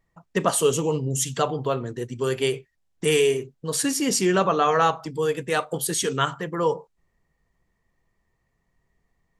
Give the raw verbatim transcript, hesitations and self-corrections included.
¿Te pasó eso con música puntualmente? Tipo de que te, no sé si decir la palabra, tipo de que te obsesionaste, pero